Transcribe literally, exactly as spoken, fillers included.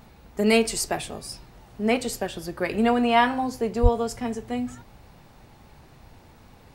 The nature specials. Nature specials are great. You know, when the animals, they do all those kinds of things.